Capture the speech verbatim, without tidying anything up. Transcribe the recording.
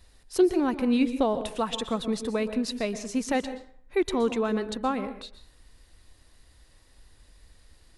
Something like a new thought flashed across Mister Waken's face as he said, "Who told you I meant to buy it?"